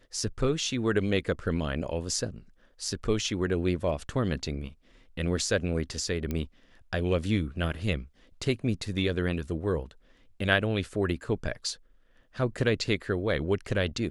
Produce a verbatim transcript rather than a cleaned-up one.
Suppose she were to make up her mind all of a sudden. Suppose she were to leave off tormenting me, and were suddenly to say to me, I love you, not him. Take me to the other end of the world, and I'd only forty kopecks. How could I take her away? What could I do?